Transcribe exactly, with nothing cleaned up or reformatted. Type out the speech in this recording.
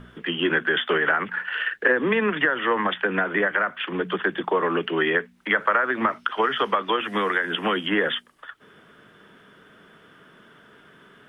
τι γίνεται στο Ιράν. Ε, μην βιαζόμαστε να διαγράψουμε το θετικό ρόλο του Ο Η Ε. Για παράδειγμα, χωρίς τον Παγκόσμιο Οργανισμό Υγείας,